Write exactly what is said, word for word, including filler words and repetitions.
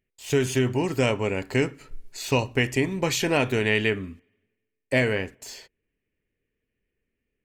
Sözü burada bırakıp sohbetin başına dönelim. Evet.